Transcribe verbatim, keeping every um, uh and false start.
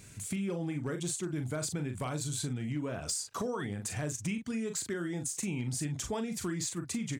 Fee-only registered investment advisors in the U S, Corient has deeply experienced teams in twenty-three strategic